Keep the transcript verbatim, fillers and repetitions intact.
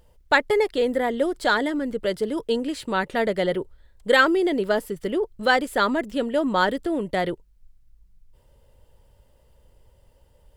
పట్టణ కేంద్రాల్లో చాలా మంది ప్రజలు ఇంగ్లీష్ మాట్లాడగలరు, గ్రామీణ నివాసితులు వారి సామర్థ్యంలో మారుతూ ఉంటారు.